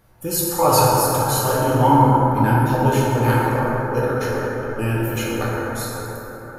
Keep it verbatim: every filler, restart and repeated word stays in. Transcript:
This process took slightly longer in unpublished vernacular literature than official records.